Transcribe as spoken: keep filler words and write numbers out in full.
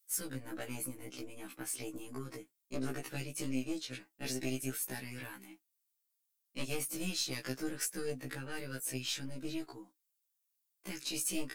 особенно болезненной для меня в последние годы, и благотворительный вечер разбередил старые раны. Есть вещи, о которых стоит договариваться еще на берегу. Так частенько